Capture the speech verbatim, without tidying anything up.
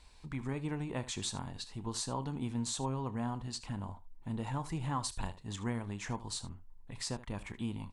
be regularly exercised. He will seldom even soil around his kennel, and a healthy house pet is rarely troublesome, except after eating.